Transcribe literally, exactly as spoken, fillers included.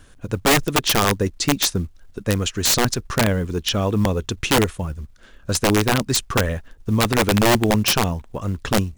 At the birth of a child they teach them that they must recite a prayer over the child and mother to purify them, as though without this prayer the mother of a newborn child were unclean.